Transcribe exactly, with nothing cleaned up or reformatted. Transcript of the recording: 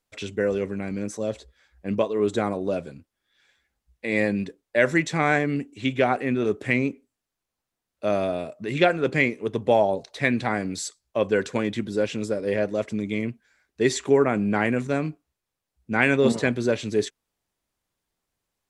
just barely over nine minutes left, and Butler was down eleven. And every time he got into the paint, uh, he got into the paint with the ball ten times of their twenty-two possessions that they had left in the game. They scored on nine of them. Nine of those mm-hmm. ten possessions they scored.